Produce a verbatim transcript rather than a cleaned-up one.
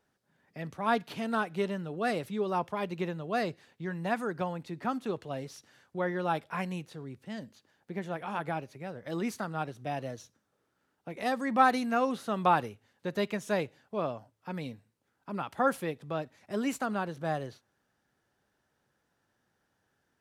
And pride cannot get in the way. If you allow pride to get in the way, you're never going to come to a place where you're like, I need to repent. Because you're like, oh, I got it together. At least I'm not as bad as, like everybody knows somebody that they can say, well, I mean, I'm not perfect, but at least I'm not as bad as.